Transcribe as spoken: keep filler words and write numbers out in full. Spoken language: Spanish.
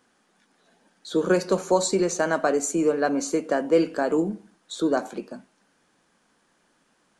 Sus restos fósiles han aparecido en la meseta del Karoo, Sudáfrica.